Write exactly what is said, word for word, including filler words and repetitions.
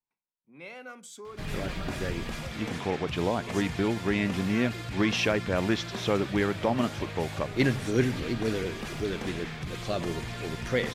You can call it what you like. Rebuild, re-engineer, reshape our list so that we're a dominant football club. Inadvertently, whether whether it be the, the club or the, or the press,